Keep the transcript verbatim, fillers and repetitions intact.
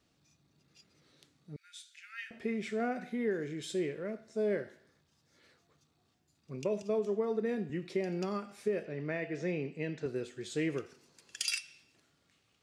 And this giant piece right here, as you see it right there, when both of those are welded in, you cannot fit a magazine into this receiver.